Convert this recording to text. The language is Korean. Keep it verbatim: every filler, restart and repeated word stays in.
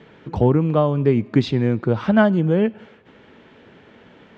걸음 가운데 이끄시는 그 하나님을